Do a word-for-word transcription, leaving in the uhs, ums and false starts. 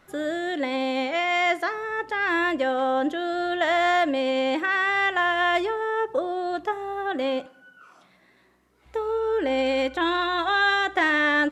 自来上张江住了没哈啦要不到来都来张